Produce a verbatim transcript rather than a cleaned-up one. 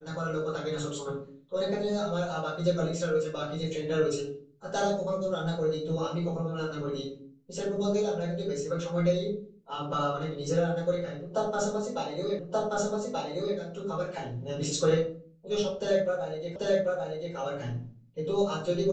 করার লক্ষ্য থাকে না সবসময়। তো এক্ষেত্রে আমার আহ, বাকি যে কলিগসরা রয়েছে, বাকি যে ফ্রেন্ডরা রয়েছে, আর তারা কখনো কোনো রান্না করেনি, তো আমি কখনো কোনো রান্না করিনি। সেরকম বলতে গেলে আমরা কিন্তু বেশিরভাগ সময়টাই আহ, বা মানে নিজেরা রান্না করে খাই। তো তার পাশাপাশি বাইরেও তার পাশাপাশি বাইরেও একটু খাবার খাই, মানে বিশেষ করে পুজো সপ্তাহে একবার বাইরে গিয়ে সপ্তাহে একবার বাইরে গিয়ে খাবার খাই। কিন্তু আজ যদি